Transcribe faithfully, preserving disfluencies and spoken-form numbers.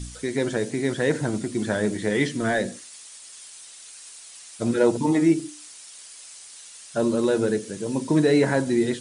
كده كده مش هي- كده كده مش هيفهم الفكره، مش هي- مش هيعيش معاك. اما لو كوميدي، الله الله يبارك لك، اما الكوميدي اي حد بيعيش